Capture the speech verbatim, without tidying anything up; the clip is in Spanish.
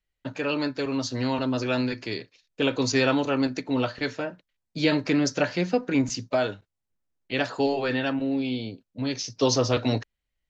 a que realmente era una señora más grande que, que la consideramos realmente como la jefa. Y aunque nuestra jefa principal era joven, era muy, muy exitosa, o sea, como